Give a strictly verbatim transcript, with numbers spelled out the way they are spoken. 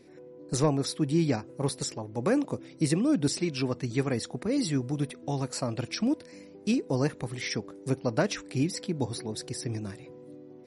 З вами в студії я, Ростислав Бабенко, і зі мною досліджувати єврейську поезію будуть Олександр Чмут і Олег Павліщук, викладач в Київській богословській семінарії.